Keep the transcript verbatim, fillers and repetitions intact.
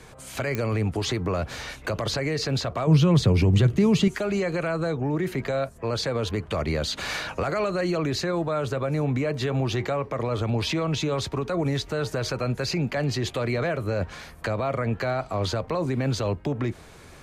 Freguen l'impossible, que persegueix sense pausa els seus objectius i que li agrada glorificar les seves victòries. La gala d'ahir al Liceu va esdevenir un viatge musical per les emocions i els protagonistes de setanta-cinc anys d'Història Verda, que va arrencar els aplaudiments del públic.